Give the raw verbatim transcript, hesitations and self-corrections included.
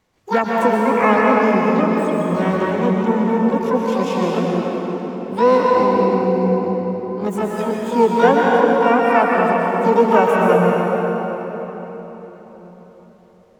Yaptığımı aynı değil, biliyor musun? Yani bunu duyduğumda çok şaşırdım ve eee, mesela Türkiye'den çok daha farklı. Türkiye'de de aslında